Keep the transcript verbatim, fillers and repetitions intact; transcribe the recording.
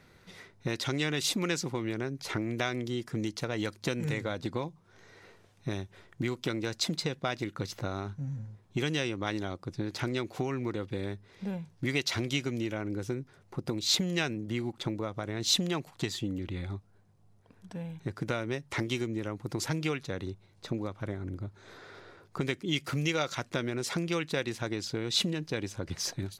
예, 작년에 신문에서 보면은 장단기 금리차가 역전돼 가지고 음. 예, 미국 경제가 침체에 빠질 것이다. 음. 이런 이야기가 많이 나왔거든요. 작년 구월 무렵에 네. 미국의 장기 금리라는 것은 보통 십 년 미국 정부가 발행한 십 년 국제 수익률이에요. 네. 예, 그다음에 단기 금리라는 보통 삼 개월짜리 정부가 발행하는 거. 그런데 이 금리가 같다면 삼 개월짜리 사겠어요? 십 년짜리 사겠어요?